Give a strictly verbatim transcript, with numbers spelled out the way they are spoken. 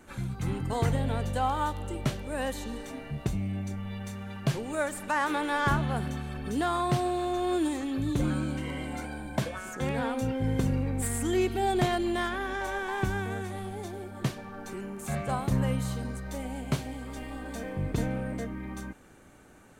I'm caught in a dark depression, the worst famine I've known in years. And I'm sleeping at night in starvation's bed.